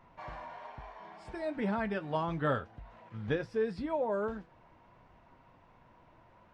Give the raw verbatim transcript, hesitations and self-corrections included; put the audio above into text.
Stand behind it longer. This is your